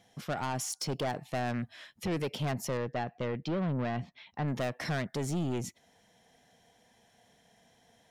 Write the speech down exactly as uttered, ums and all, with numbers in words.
for us to get them through the cancer that they're dealing with and the current disease.